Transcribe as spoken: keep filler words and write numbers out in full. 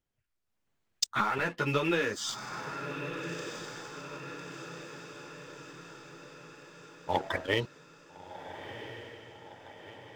Ah, neta, ¿en dónde es? Ok.